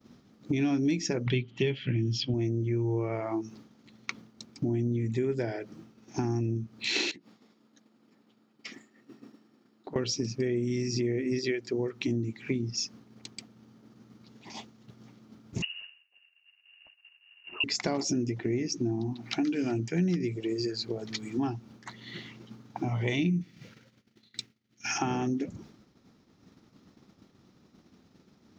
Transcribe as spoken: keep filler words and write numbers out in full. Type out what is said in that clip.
You know, it makes a big difference when you uh, when you do that. Um, of course, it's very easier easier to work in degrees. six thousand degrees, no, one hundred twenty degrees is what we want. Okay, and